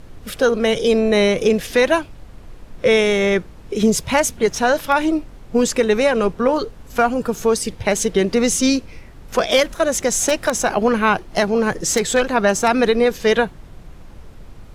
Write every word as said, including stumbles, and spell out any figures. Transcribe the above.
med en, øh, en fætter. Øh, hendes pas bliver taget fra hende. Hun skal levere noget blod, før hun kan få sit pas igen. Det vil sige, forældrene skal sikre sig, at hun, har, at hun har, seksuelt har været sammen med den her fætter.